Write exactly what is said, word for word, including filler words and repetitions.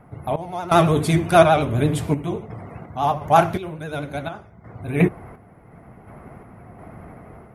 అవమానాలు చీత్కారాలు భరించుకుంటూ ఆ పార్టీలో ఉండేదానికన్నా